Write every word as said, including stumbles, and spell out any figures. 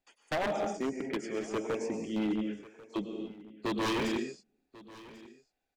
Ah, sim, porque se você conseguir tudo, tudo isso,